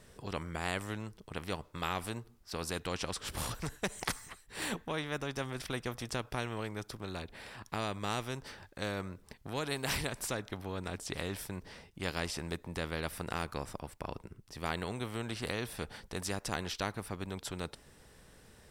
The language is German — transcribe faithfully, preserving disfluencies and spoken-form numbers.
oder Marvin oder wie auch Marvin, so sehr deutsch ausgesprochen. Boah, ich werde euch damit vielleicht auf die Palme bringen, das tut mir leid. Aber Marvin ähm, wurde in einer Zeit geboren, als die Elfen ihr Reich inmitten der Wälder von Argoth aufbauten. Sie war eine ungewöhnliche Elfe, denn sie hatte eine starke Verbindung zur Natur.